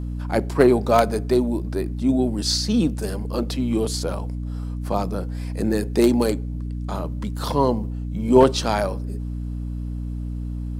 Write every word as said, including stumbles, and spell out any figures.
I pray, oh God, that they will, that you will receive them unto yourself, Father, and that they might uh, become your child